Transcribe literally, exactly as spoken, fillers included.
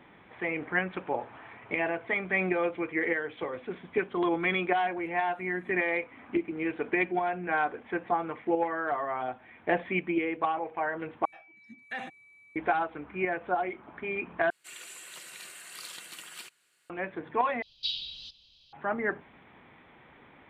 Same principle. And the same thing goes with your air source. This is just a little mini guy we have here today. You can use a big one uh, that sits on the floor, or a S C B A bottle, fireman's bottle, three thousand P S I. P S on this is go ahead from your